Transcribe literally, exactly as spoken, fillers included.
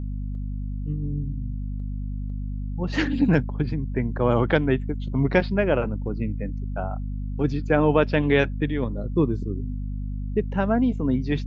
うーん。おしゃれな個人店かはわかんないですけど、ちょっと昔ながらの個人店とか、おじちゃんおばちゃんがやってるような、そうです、そうです。で、たまにその移住し